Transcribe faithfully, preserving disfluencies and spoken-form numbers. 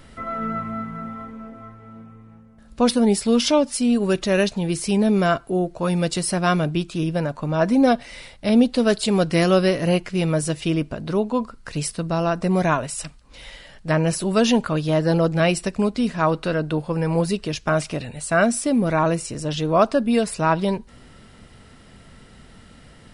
Poštovani slušaoci, u večerašnjim visinama u kojima će sa vama biti Ivana Komadina, emitovat ćemo delove rekvijema za Filipa drugog. Kristobala de Moralesa. Danas uvažen kao jedan od najistaknutijih autora duhovne muzike španske renesanse, Morales je za života bio slavljen